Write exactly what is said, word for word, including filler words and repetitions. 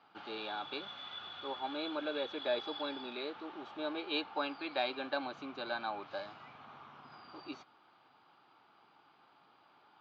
थे यहाँ पे, तो हमें मतलब ऐसे ढाई सौ पॉइंट मिले, तो उसमें हमें एक पॉइंट पे ढाई घंटा मशीन चलाना होता है। तो इस